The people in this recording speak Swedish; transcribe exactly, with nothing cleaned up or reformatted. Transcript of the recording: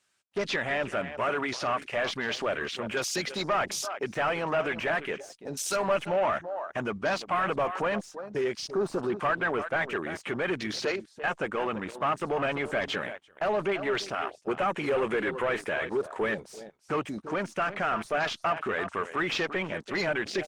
Get your hands on buttery soft cashmere sweaters from just sixty bucks, Italian leather jackets, and so much more. And the best part about Quince, they exclusively partner with factories committed to safe, ethical, and responsible manufacturing. Elevate your style without the elevated price tag with Quince. Go to quince dot com slash upgrade for free shipping and three hundred sixty